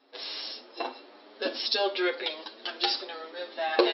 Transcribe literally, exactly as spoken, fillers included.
That's still dripping. I'm just going to remove that.